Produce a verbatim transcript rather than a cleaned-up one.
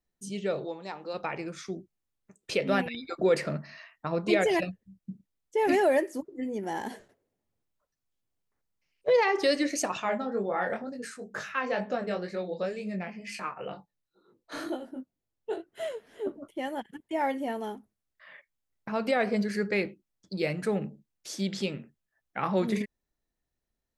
击着我们两个把这个树撇断的一个过程。嗯、然后第二天，竟然没有人阻止你们，因为大家觉得就是小孩闹着玩，然后那个树咔一下断掉的时候，我和另一个男生傻了。天哪！那第二天呢？然后第二天就是被严重批评，然后就是